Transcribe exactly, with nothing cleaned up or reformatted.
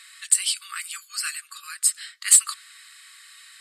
Es handelt sich um ein Jerusalem-Kreuz, dessen